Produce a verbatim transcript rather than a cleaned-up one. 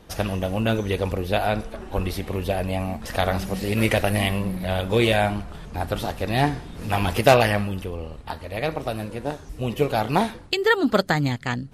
Kan undang-undang kebijakan perusahaan, kondisi perusahaan yang sekarang seperti ini katanya yang uh, goyang. Nah terus akhirnya nama kita lah yang muncul. Akhirnya kan pertanyaan kita muncul karena Indra mempertanyakan